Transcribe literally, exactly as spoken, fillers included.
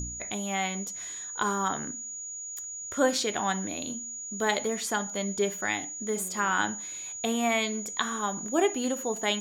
and um, push it on me. But there's something different this time. And um, what a beautiful thing